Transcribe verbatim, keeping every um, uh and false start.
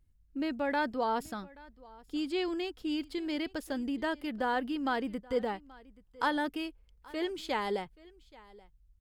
में बड़ा दुआस आं की जे उ'नें खीर च मेरे पसंदीदा किरदार गी मारी दित्ते दा ऐ, हालां के फिल्म शैल ऐ।